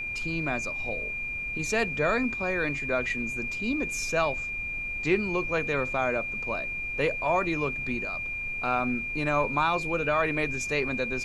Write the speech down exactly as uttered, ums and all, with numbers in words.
team as a whole. He said during player introductions, the team itself didn't look like they were fired up to play. They already looked beat up. Um, you know, Miles Wood had already made the statement that this